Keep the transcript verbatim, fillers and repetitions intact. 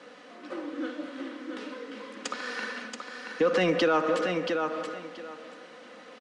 Jag tänker att, jag tänker att